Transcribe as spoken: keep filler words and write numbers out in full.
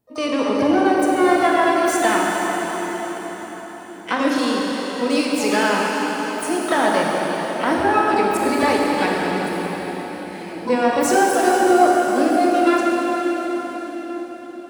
てるお友達の間柄でした。ある日、堀内がツイッターで iPhone アプリを作りたいと書いてあります。で、私はそれほど偶然見ました。